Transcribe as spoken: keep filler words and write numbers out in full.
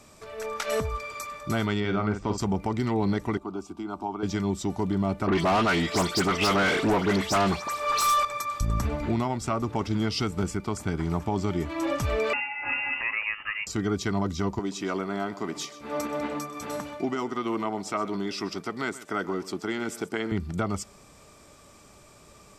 Najmanje jedanaest osoba poginulo, nekoliko desetina povređeno u sukobima Talibana i Islamske države u Afganistanu. U Novom Sadu počinje šezdeseto sterijno pozorje. Su igraće Novak Đoković i Jelena Janković. U Beogradu, Novom Sadu, Nišu četrnaest, Kragujevcu trinaest stepeni, danas